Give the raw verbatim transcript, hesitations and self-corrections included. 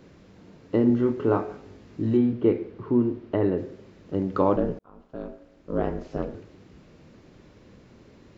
Andrew Clarke, Lee Geck Hoon Ellen and Gordon Arthur Ransome